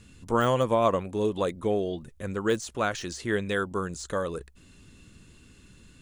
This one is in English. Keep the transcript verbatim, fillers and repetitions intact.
Brown of autumn glowed like gold, and the red splashes here and there burned scarlet.